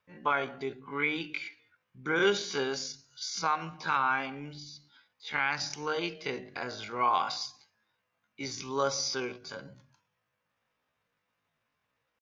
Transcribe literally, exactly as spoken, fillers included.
by the Greek brusis, sometimes translated as rust, is less certain.